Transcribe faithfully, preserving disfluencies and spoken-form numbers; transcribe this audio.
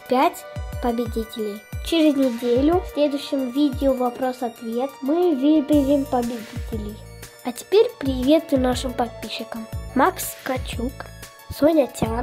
пять победителей. Через неделю в следующем видео вопрос-ответ мы выберем победителей. А теперь привет нашим подписчикам. Макс Качук, Соня Тян,